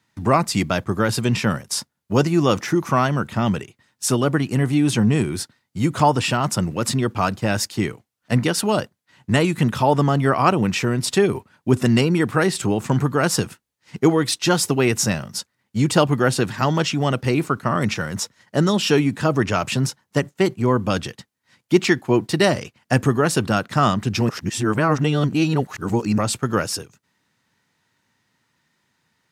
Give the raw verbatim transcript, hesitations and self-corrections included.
Brought to you by Progressive Insurance. Whether you love true crime or comedy, celebrity interviews or news, you call the shots on what's in your podcast queue. And guess what? Now you can call them on your auto insurance too with the Name Your Price tool from Progressive. It works just the way it sounds. You tell Progressive how much you want to pay for car insurance, and they'll show you coverage options that fit your budget. Get your quote today at progressive dot com to join Progressive.